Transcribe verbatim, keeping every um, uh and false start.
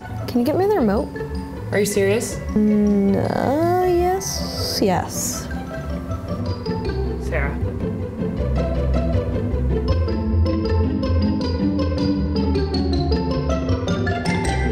Can you get me the remote? Are you serious? Mm, uh, yes, yes. Sarah.